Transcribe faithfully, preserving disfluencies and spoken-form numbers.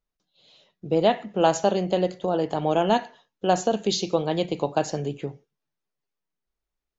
Berak plazer intelektual eta moralak plazer fisikoen gainetik kokatzen ditu.